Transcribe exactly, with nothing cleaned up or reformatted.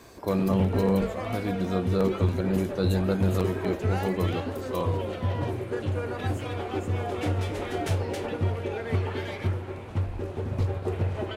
ko nubwo hari ibyiza byakozwe n'ibitagenda neza bikwiye kuvugwa bigakosorwa.